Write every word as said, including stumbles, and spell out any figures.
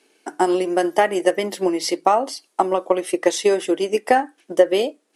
en l'Inventari de Béns Municipals amb la qualificació jurídica de Bé